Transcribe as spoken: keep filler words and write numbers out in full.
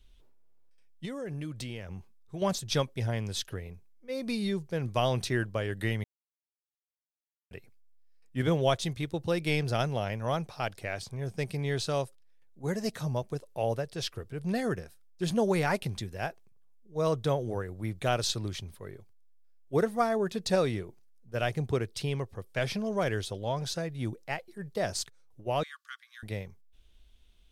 You're a new D M who wants to jump behind the screen. Maybe you've been volunteered by your gaming community. You've been watching people play games online or on podcasts, and you're thinking to yourself, where do they come up with all that descriptive narrative? There's no way I can do that. Well, don't worry. We've got a solution for you. What if I were to tell you that I can put a team of professional writers alongside you at your desk while you're prepping your game?